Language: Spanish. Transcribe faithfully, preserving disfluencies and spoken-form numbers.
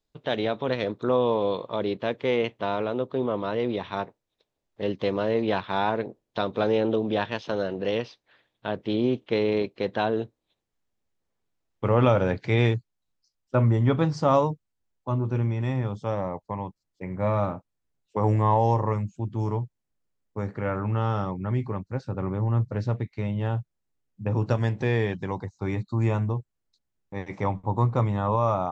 Gustaría, por ejemplo, ahorita que estaba hablando con mi mamá de viajar, el tema de viajar, están planeando un viaje a San Andrés. ¿A ti qué, qué tal? Pero la verdad es que también yo he pensado cuando termine, o sea, cuando tenga pues un ahorro en futuro, pues crear una, una microempresa, tal vez una empresa pequeña de justamente de lo que estoy estudiando, eh, que va un poco encaminado